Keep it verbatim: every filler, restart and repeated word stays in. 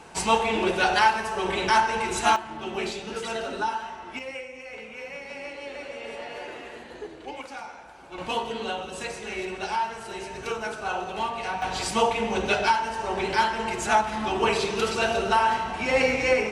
Smoking with the addicts, smoking, I think it's hot. The way she looks like a lot. Yeah, yeah, yeah. One more time. We're both in love with the sexy lady with the addicts, lazy, the girl that's fly with the monkey eye. She's smoking with the addicts, smoking, I think it's hot. The way she looks like a lot. Yeah, yeah.